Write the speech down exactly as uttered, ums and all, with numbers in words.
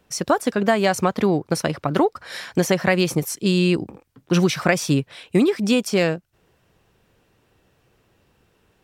ситуация, когда я смотрю на своих подруг, на своих ровесниц, и живущих в России, и у них дети